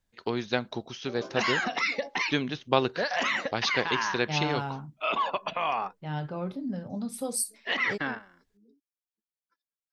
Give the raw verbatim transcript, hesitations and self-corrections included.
O yüzden kokusu ve tadı dümdüz balık. Başka ekstra bir şey yok. Ya, ya gördün mü? Onu sos... E,